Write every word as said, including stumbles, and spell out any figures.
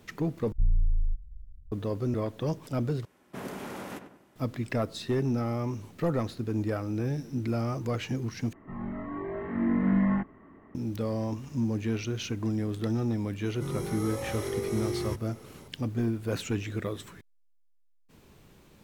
szkół powodowy o to, aby aplikację na program stypendialny dla właśnie uczniów do młodzieży, szczególnie uzdolnionej młodzieży, trafiły środki finansowe, aby wesprzeć ich rozwój.